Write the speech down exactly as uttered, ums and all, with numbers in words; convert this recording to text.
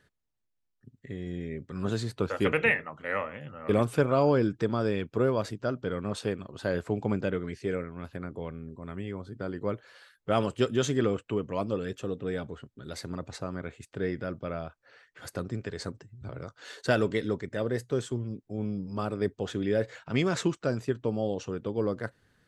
Eh, pero no sé si esto es cierto. G P T no creo, ¿eh? No, que lo han cerrado el tema de pruebas y tal, pero no sé. No, o sea, fue un comentario que me hicieron en una cena con, con amigos y tal y cual. Pero vamos, yo, yo sí que lo estuve probando. Lo he hecho el otro día, pues la semana pasada me registré y tal para... Bastante interesante, la verdad. O sea, lo que, lo que te abre esto es un, un mar de posibilidades. A mí me asusta en cierto modo, sobre todo con lo que has